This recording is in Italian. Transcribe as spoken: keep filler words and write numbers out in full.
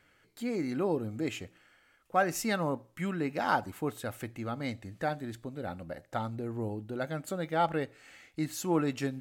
Chiedi loro invece quali siano più legati, forse affettivamente. In tanti risponderanno, beh, Thunder Road, la canzone che apre il suo leggendario